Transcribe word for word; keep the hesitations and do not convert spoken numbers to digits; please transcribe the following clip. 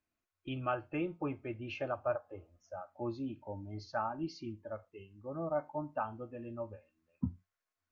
Il maltempo impedisce la partenza, così i commensali si intrattengono raccontando delle novelle.